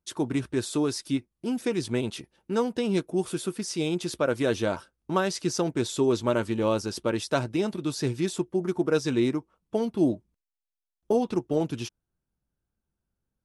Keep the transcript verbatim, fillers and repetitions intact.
descobrir pessoas que, infelizmente, não têm recursos suficientes para viajar, mas que são pessoas maravilhosas para estar dentro do serviço público brasileiro. Ponto um. Outro ponto de